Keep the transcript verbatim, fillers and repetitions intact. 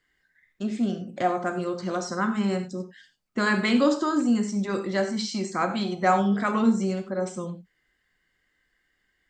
Enfim, ela tava em outro relacionamento. Então é bem gostosinho, assim, de, de assistir, sabe? E dá um calorzinho no coração.